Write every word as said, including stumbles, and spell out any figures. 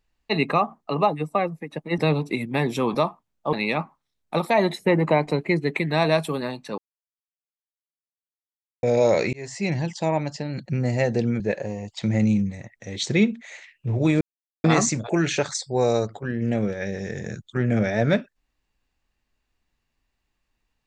ذلك البعض يفرط في تقليل درجة إهمال الجودة أو الثانية. القاعدة تساعدك على التركيز لكنها لا تغني عن التوازن. آه، ياسين، هل ترى مثلا أن هذا المبدأ آه، ثمانين عشرين هو نعم. يناسب كل شخص وكل نوع آه، كل نوع عمل؟